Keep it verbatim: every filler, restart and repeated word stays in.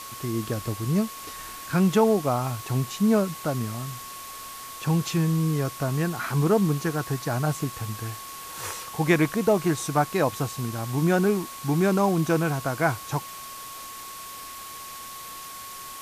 그때 얘기하더군요. 강정호가 정치인이었다면 정치인이었다면 아무런 문제가 되지 않았을 텐데 고개를 끄덕일 수밖에 없었습니다. 무면을, 무면허 운전을 하다가 적,